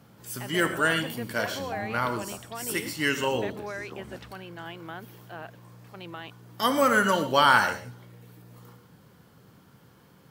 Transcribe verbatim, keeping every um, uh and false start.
severe brain concussion when I was six years old. February is a twenty-nine month, uh, twenty-nine. I want to know why.